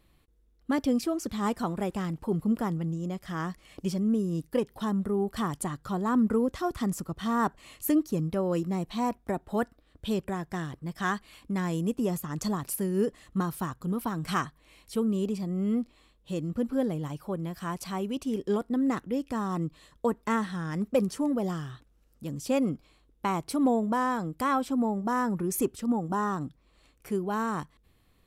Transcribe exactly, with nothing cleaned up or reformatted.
มาถึงช่วงสุดท้ายของรายการภูมิคุ้มกันวันนี้นะคะดิฉันมีเกร็ดความรู้ค่ะจากคอลัมน์รู้เท่าทันสุขภาพซึ่งเขียนโดยนายแพทย์ประพจน์เพตรากาศนะคะในนิตยสารฉลาดซื้อมาฝากคุณผู้ฟังค่ะช่วงนี้ดิฉันเห็นเพื่อนๆหลายๆคนนะคะใช้วิธีลดน้ำหนักด้วยการอดอาหารเป็นช่วงเวลาอย่างเช่นแปดชั่วโมงบ้างเก้าชั่วโมงบ้างหรือสิบชั่วโมงบ้างคือว่า